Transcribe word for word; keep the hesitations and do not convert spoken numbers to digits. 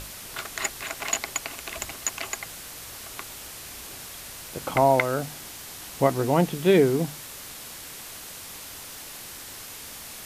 the collar. What we're going to do